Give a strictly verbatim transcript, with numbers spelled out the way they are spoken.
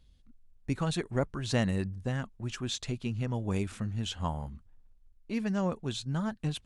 because it represented that which was taking him away from his home, even though it was not as